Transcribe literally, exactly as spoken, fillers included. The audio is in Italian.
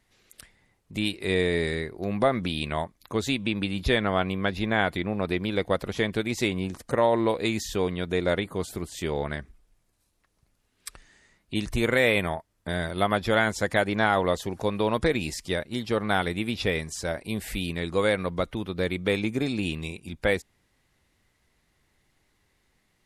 di eh, un bambino. Così i bimbi di Genova hanno immaginato in uno dei millequattrocento disegni il crollo e il sogno della ricostruzione. Il Tirreno, eh, la maggioranza cade in aula sul condono per Ischia. Il Giornale di Vicenza, infine il governo battuto dai ribelli grillini, il pezzo